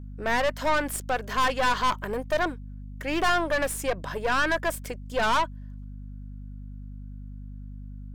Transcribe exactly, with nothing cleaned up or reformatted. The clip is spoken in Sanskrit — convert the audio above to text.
म्यारथान्-स्पर्धायाः अनन्तरं क्रीडाङ्गणस्य भयानकस्थित्या